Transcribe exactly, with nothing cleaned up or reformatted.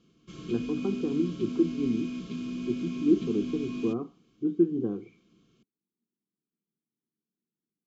La centrale thermique de Kozienice est située sur le territoire de ce village.